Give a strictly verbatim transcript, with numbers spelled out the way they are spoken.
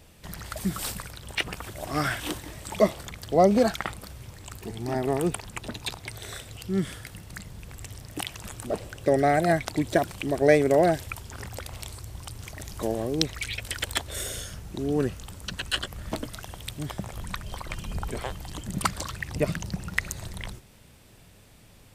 À, ô, quăng kia nè. Mà rồi. Bắt tàu ná nha, cùi chập mặc lên vào đó nè. Có u này. Dạ.